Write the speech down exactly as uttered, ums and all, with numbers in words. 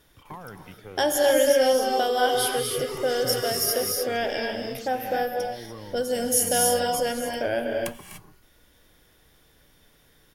As a result, Balash was deposed by Sufra and Kafad was installed as emperor.